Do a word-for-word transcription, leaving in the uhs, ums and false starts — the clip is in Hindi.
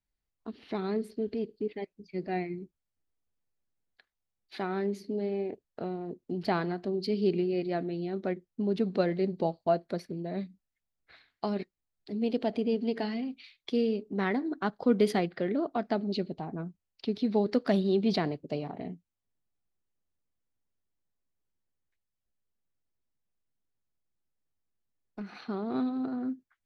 अब फ्रांस में भी इतनी सारी जगह है। फ्रांस में अ, जाना तो मुझे हिली एरिया में ही है, बट मुझे बर्लिन बहुत पसंद है। और मेरे पतिदेव ने कहा है कि मैडम आप खुद डिसाइड कर लो और तब मुझे बताना, क्योंकि वो तो कहीं भी जाने को तैयार है। हाँ,